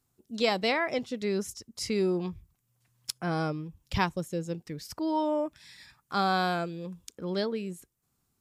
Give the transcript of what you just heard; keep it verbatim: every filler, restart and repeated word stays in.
yeah, they're introduced to um, Catholicism through school. Um, Lily's